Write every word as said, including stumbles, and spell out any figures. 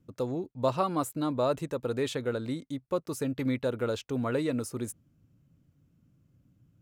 ಪರ್ವತವು ಬಹಾಮಸ್ನ ಬಾಧಿತ ಪ್ರದೇಶಗಳಲ್ಲಿ ಇಪ್ಪತ್ತು ಸೆಂಟಿಮೀಟರ್ಗಳಷ್ಟು ಮಳೆಯನ್ನು ಸುರಿಸಿದೆ.